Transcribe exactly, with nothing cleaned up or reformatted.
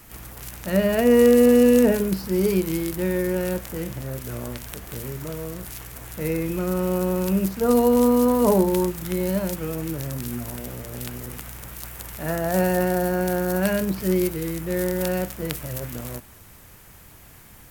I'm seated there at the head of the table, amongst those gentlemen all. I'm seated there at the head of